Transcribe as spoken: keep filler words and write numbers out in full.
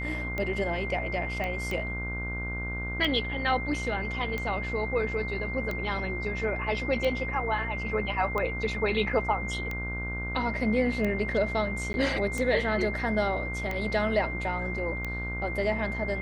我就只能一点一点筛选。那你看到不喜欢看的小说，或者说觉得不怎么样的，你就是还是会坚持看完，还是说你还会就是会立刻放弃？啊，肯定是立刻放弃。我基本上就看到前一章两章就，呃，再加上它的